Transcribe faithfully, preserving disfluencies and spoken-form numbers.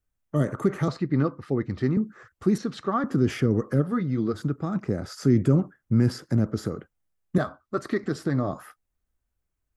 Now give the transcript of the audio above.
All right, a quick housekeeping note before we continue. Please subscribe to this show wherever you listen to podcasts so you don't miss an episode. Now, let's kick this thing off.